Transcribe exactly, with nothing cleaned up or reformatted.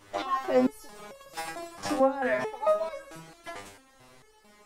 What happens to water?